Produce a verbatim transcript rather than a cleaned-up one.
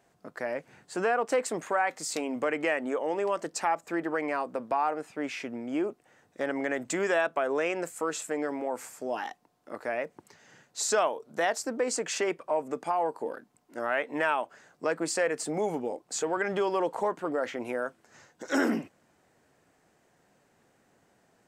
Okay, so that'll take some practicing, but again, you only want the top three to ring out. The bottom three should mute, and I'm going to do that by laying the first finger more flat. Okay, so that's the basic shape of the power chord. All right, now, like we said, it's movable, so we're going to do a little chord progression here.